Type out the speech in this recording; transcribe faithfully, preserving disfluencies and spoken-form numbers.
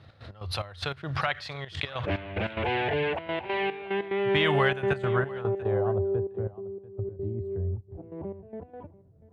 notes are. So if you're practicing your scale, be aware that there's a root that they're on the fifth fret on the fifth of the D string.